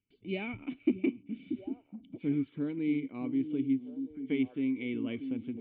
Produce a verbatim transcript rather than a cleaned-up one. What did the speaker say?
Yeah. So he's currently, obviously, he's facing a life sentence